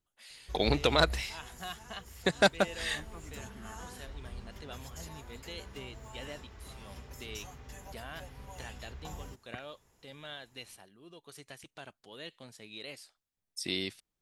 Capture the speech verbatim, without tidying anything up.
con un tomate. Ajá. Pero, pero, ajá, o sea, imagínate, vamos al nivel de, de ya de adicción, de ya tratar de involucrar temas de salud o cositas así para poder conseguir eso. Sí,